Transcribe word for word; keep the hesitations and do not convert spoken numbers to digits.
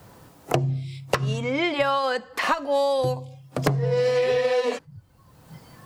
밀려 타고